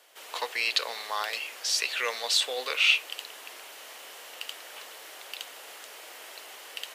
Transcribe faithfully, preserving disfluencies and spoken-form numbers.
copy it on my Secret Ramos folder.